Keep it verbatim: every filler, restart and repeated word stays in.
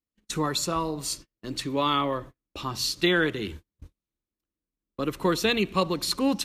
to ourselves and to our posterity. But of course, any public school